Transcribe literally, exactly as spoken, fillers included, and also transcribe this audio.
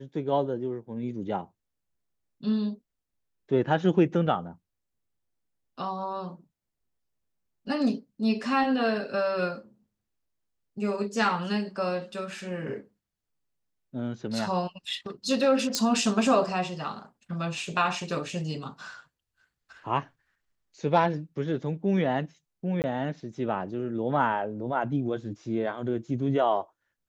最高的就是红衣主教。嗯，对，它是会增长的。哦，那你你看的呃，有讲那个就是嗯，什么呀？从这就是从什么时候开始讲的？什么十八、十九世纪吗？啊，十八不是从公元公元时期吧，就是罗马罗马帝国时期，然后这个基督教